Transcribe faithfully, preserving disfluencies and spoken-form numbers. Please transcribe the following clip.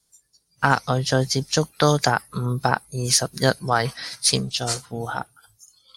額外再接觸多達五百二十一位潛在顧客